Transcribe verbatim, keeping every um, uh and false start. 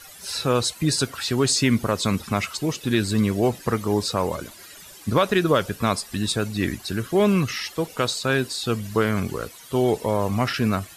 список, всего семь процентов наших слушателей за него проголосовали. два три два пятнадцать пятьдесят девять телефон. Что касается бэ эм вэ, то э, машина